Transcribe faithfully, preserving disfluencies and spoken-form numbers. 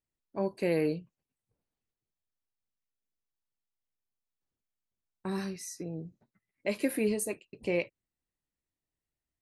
Ok. Ay, sí. Es que fíjese que que